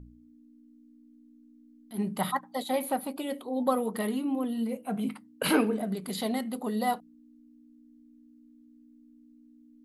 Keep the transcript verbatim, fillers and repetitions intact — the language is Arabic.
انت حتى شايفة فكرة اوبر وكريم والابليك والابليكيشنات دي كلها